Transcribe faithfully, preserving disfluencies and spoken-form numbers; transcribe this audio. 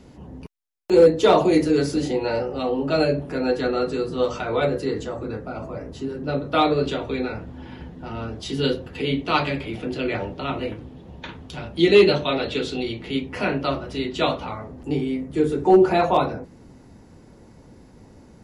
这个教会这个事情呢，啊，我们刚才刚才讲到，就是说海外的这些教会的败坏，其实那么大陆的教会呢，啊，其实可以大概可以分成两大类，啊，一类的话呢，就是你可以看到的这些教堂，你就是公开化的。